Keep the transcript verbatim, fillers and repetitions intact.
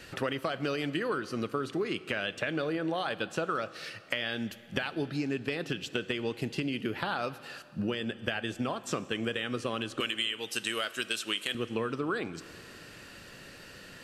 twenty-five million viewers in the first week, uh, ten million live, et cetera. And that will be an advantage that they will continue to have when that is not something that Amazon is going to be able to do after this weekend with Lord of the Rings.